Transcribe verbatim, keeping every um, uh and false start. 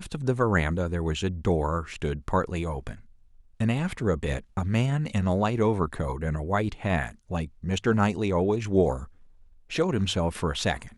left of the veranda there was a door stood partly open, and after a bit a man in a light overcoat and a white hat, like Mister Knightley always wore, showed himself for a second.